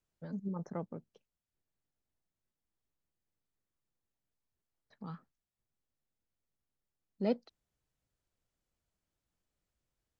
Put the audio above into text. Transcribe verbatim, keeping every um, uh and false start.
한번 들어볼게. 좋아. 랩